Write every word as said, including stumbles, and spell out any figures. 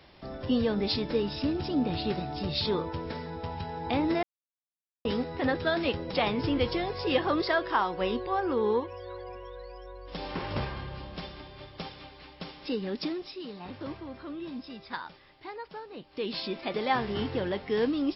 运用的是最先进的日本技术。N N Panasonic 崭新的蒸汽烘烧烤微波炉，借由蒸汽来丰富烹饪技巧 ，Panasonic 对食材的料理有了革命